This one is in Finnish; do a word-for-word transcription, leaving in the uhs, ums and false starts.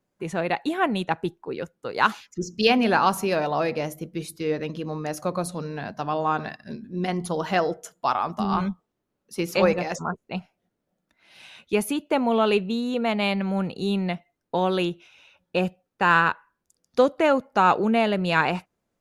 konkretisoida ihan niitä pikkujuttuja. Siis pienillä asioilla oikeasti pystyy jotenkin mun mielestä koko sun tavallaan mental health parantaa. Mm. Siis oikeasti. Ja sitten mulla oli viimeinen mun in oli, että toteuttaa unelmia ehkä